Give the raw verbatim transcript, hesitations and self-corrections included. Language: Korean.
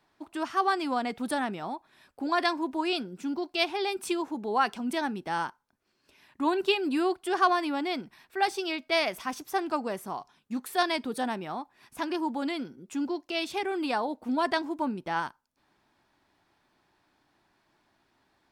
주 하원 의원에 도전하며 공화당 후보인 중국계 헬렌 치우 후보와 경쟁합니다. 론 김 뉴욕주 하원 의원은 플러싱 일대 사십 선거구에서 육 선에 도전하며 상대 후보는 중국계 셰론 리아오 공화당 후보입니다.